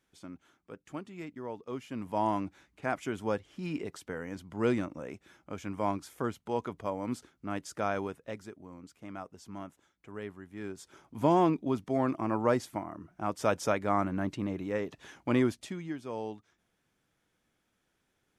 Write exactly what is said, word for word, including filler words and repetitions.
But twenty-eight-year-old Ocean Vuong captures what he experienced brilliantly. Ocean Vuong's first book of poems, Night Sky with Exit Wounds, came out this month to rave reviews. Vuong was born on a rice farm outside Saigon in nineteen eighty-eight. When he was two years old,